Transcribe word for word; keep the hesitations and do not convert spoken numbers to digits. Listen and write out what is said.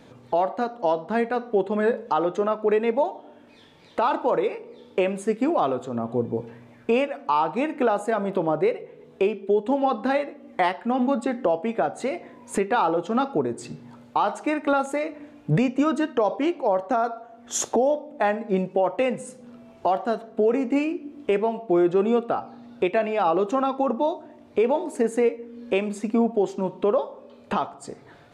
অর্থাৎ অধ্যায়টা প্রথমে আলোচনা করে নেব, তারপরে এমসিকিউ আলোচনা করব। এর আগের ক্লাসে আমি তোমাদের এই প্রথম অধ্যায়ের এক নম্বর যে টপিক আছে সেটা আলোচনা করেছি। আজকের ক্লাসে দ্বিতীয় যে টপিক অর্থাৎ স্কোপ অ্যান্ড ইম্পর্টেন্স অর্থাৎ পরিধি এবং প্রয়োজনীয়তা এটা নিয়ে আলোচনা করব এবং শেষে এমসিকিউ প্রশ্ন উত্তরও থাকছে।